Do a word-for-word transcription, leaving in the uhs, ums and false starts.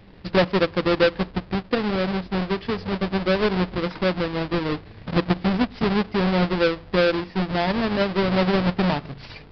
Сплатила, kada je dekad u pitanju, odnosno odlučili smo da ne govorimo prevashodno o njegovoj metafizici, niti o njegovoj teoriji saznanja, nego o njegovoj matematici.